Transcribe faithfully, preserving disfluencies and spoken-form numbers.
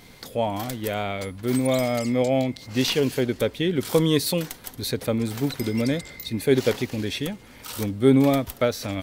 trois. Hein. Il y a Benoît Meurant qui déchire une feuille de papier. Le premier son de cette fameuse boucle de monnaie, c'est une feuille de papier qu'on déchire. Donc Benoît passe un,